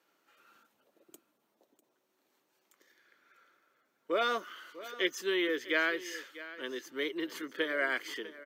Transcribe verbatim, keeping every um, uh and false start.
Well, it's New Year's, guys, and it's maintenance repair action.